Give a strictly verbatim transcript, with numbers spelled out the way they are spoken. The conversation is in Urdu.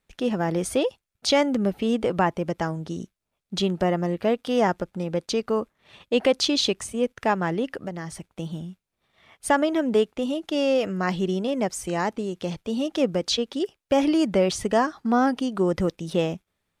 کے حوالے سے چند مفید باتیں بتاؤں گی جن پر عمل کر کے آپ اپنے بچے کو ایک اچھی شخصیت کا مالک بنا سکتے ہیں۔ سامعین، ہم دیکھتے ہیں کہ ماہرین نفسیات یہ کہتے ہیں کہ بچے کی پہلی درسگاہ ماں کی گود ہوتی ہے۔